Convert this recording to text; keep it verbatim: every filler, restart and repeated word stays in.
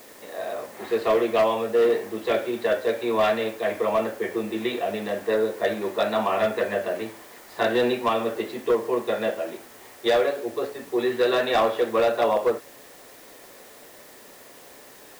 पुसेसावळी गावामध्ये दुचाकी चारचाकी वाहने काही प्रमाणात पेटून दिली आणि नंतर काही लोकांना मारहाण करण्यात आली, सार्वजनिक मालमत्तेची तोडफोड करण्यात आली। यावेळेस उपस्थित पोलीस दलाने आवश्यक बळाचा वापर